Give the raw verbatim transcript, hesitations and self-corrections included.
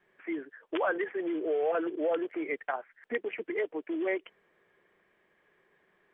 who are listening or who are looking at us. People should be able to work